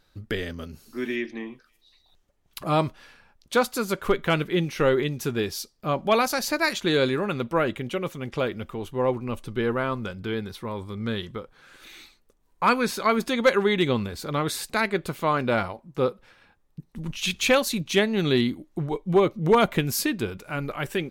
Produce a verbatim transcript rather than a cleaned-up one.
Beerman. Good evening. Um, just as a quick kind of intro into this, uh, well, as I said actually earlier on in the break, and Jonathan and Clayton, of course, were old enough to be around then doing this rather than me, but I was I was doing a bit of reading on this, and I was staggered to find out that Chelsea genuinely w- were, were considered, and I think